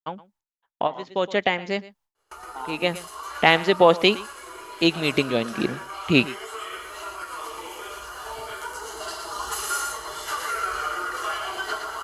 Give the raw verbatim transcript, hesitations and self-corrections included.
Office पहुंचा time से, ठीक है। टाइम से पहुंचते ही एक मीटिंग ज्वाइन की, ठीक।